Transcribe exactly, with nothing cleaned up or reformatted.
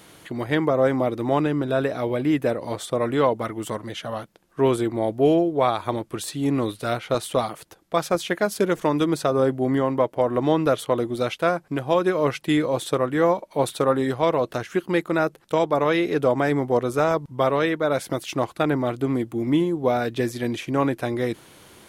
که مهم برای مردمان ملل اولی در استرالیا برگزار می شود. روز مابو و همه‌پرسی نوزده شصت و هفت. پس از شکست رفراندوم صدای بومیان به پارلمان در سال گذشته، نهاد آشتی استرالیا استرالیایی ها را تشویق می کند تا برای ادامه مبارزه برای به رسمیت شناختن مردم بومی و جزیره نشینان تنگه